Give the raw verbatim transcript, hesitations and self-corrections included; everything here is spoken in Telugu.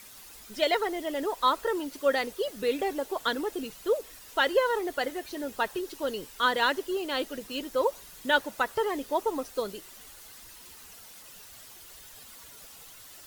జలవనరులను ఆక్రమించుకోవడానికి బిల్డర్లకు అనుమతులిస్తూ పర్యావరణ పరిరక్షణను పట్టించుకొని ఆ రాజకీయ నాయకుడి తీరుతో నాకు పట్టరాని కోపం వస్తోంది.